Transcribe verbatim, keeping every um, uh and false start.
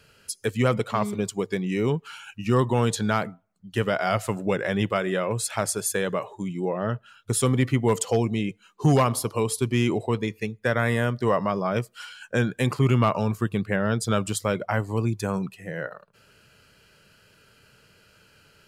If you have the confidence mm-hmm. within you, you're going to not give a F of what anybody else has to say about who you are. Because so many people have told me who I'm supposed to be or who they think that I am throughout my life, and including my own freaking parents. And I'm just like, I really don't care.